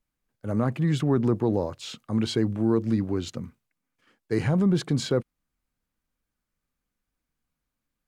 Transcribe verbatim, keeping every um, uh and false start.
and I'm not going to use the word liberal arts, I'm going to say worldly wisdom. They have a misconception